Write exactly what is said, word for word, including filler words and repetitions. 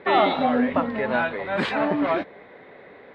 Fucking happy.